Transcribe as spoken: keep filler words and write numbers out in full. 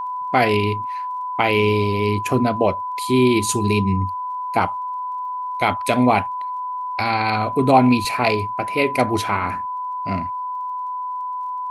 ไปไปชนบทที่สุรินทร์กับกับจังหวัดอ่าอุดรมีชัยประเทศกัมพูชาอ่า